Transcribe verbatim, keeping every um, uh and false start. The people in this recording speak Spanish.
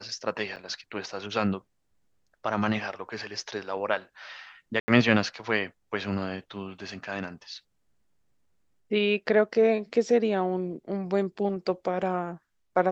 estrategias las que tú estás usando para manejar lo que es el estrés laboral, ya que mencionas que fue pues uno de tus desencadenantes. Sí, creo que, que sería un, un buen punto para, para